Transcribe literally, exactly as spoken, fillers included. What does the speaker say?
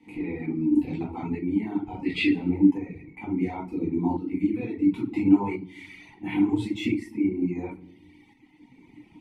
che la pandemia ha decisamente cambiato il modo di vivere di tutti noi eh, musicisti. Eh,